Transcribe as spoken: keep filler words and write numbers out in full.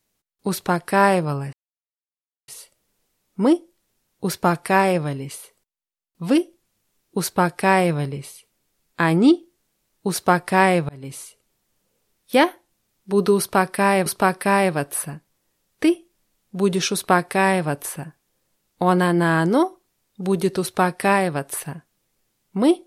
успокаивалась. Мы успокаивались. Вы успокаивались. Они успокаивались. Я буду успокаив... успокаиваться. Ты будешь успокаиваться. Он, она, оно будет успокаиваться. Мы